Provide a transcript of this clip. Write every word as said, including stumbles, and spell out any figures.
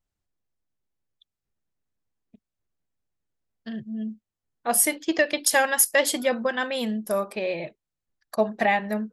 Mh-mh. Ho sentito che c'è una specie di abbonamento che comprende un